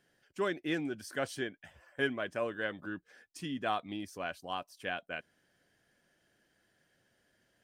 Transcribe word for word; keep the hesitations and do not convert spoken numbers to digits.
Join in the discussion in my Telegram group, t.me slash lots chat. That